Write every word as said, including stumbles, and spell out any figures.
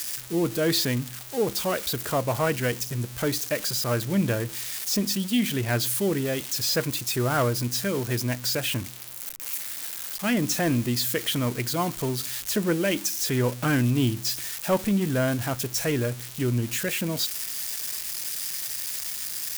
or dosing or types of carbohydrate in the post-exercise window, since he usually has forty-eight to seventy-two hours until his next session. I intend these fictional examples to relate to your own needs, helping you learn how to tailor your nutritional